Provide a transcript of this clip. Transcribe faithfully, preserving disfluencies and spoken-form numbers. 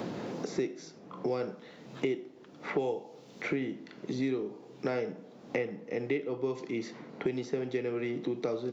six one eight four three zero nine and and date of birth is twenty seven January two thousand.